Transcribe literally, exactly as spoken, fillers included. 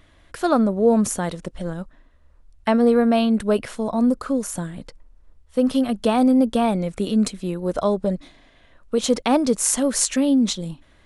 Wakeful on the warm side of the pillow, Emily remained wakeful on the cool side, thinking again and again of the interview with Alban, which had ended so strangely.